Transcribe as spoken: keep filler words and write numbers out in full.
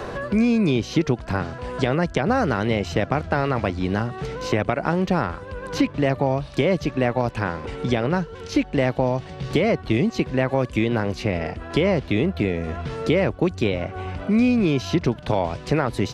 니니 시죽타 양나 꺄나나네 셰바르타나바이나 셰바르앙자 찍레고 게찍레고탕 양나 찍레고 게든찍레고 균낭체 게든든 게고게 니니 시죽토 지나수